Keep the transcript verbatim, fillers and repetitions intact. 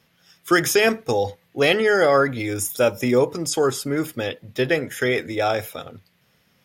For example, Lanier argues that the open source movement didn't create the iPhone.